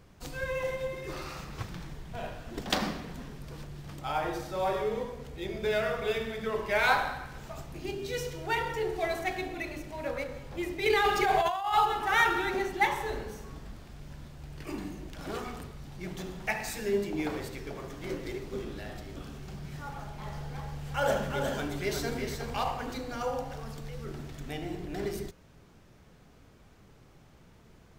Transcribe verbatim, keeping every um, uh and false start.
I saw you in there playing with your cat. He just went in for a second putting his phone away. He's been out here all the time doing his lessons. You've done excellent in your history paper today. Very good in Latin. Other confession, up until now, I was able to manage.